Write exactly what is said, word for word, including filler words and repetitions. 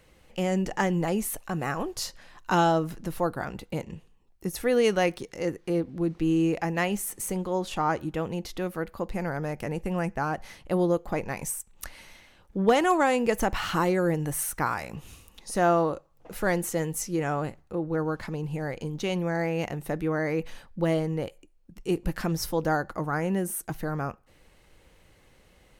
and a nice amount of the foreground in. It's really like it, it would be a nice single shot. You don't need to do a vertical panoramic, anything like that. It will look quite nice. When Orion gets up higher in the sky, so for instance, you know, where we're coming here in January and February, when it becomes full dark, Orion is a fair amount